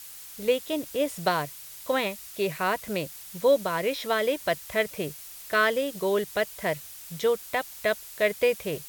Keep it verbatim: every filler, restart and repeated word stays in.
लेकिन इस बार, क्वैं के हाथ में, वो बारिश वाले पत्थर थे, काले गोल पत्थर, जो टप टप करते थे।